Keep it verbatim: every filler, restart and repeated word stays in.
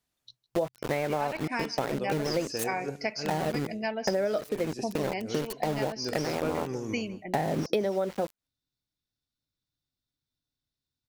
what's the name are signed in the links. Um, and there are lots of things spin off on what's the name are. Um, in a one